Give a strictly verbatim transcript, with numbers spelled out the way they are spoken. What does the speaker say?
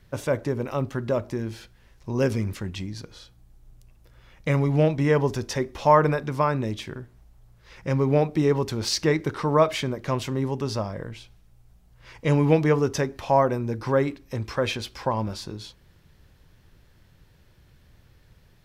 effective and unproductive living for Jesus. And we won't be able to take part in that divine nature. And we won't be able to escape the corruption that comes from evil desires. And we won't be able to take part in the great and precious promises